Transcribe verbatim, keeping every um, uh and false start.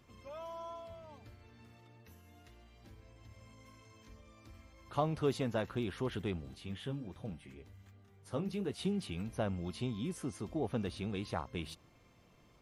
康特现在可以说是对母亲深恶痛绝，曾经的亲情在母亲一次次过分的行为下被